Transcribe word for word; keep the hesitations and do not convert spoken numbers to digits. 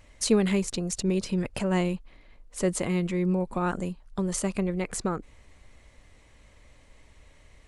"You and Hastings to meet him at Calais," said Sir Andrew more quietly, "on the second of next month."